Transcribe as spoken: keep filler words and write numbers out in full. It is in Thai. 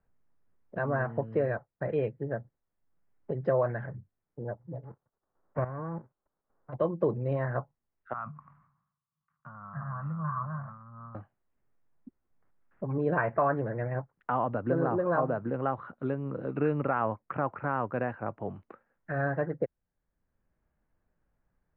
แล้วอืมาพบเจอกับมพระเอกที่แบบเป็นโจรนะครับแบบเหมือนอ๋อเอาต้มตุ๋นเนี่ยครับครับอ๋อ่าเรื่องอราวน่ะผมมีหลายตอนอยู่เหมือนกันครับเอาเอาแบบเรื่เรื่อองราวเอางเรื่องราวแบบเรื่องเล่าเรื่องเรื่องราวคร่าวๆก็ได้ครับผมอ่าก็จะเป็น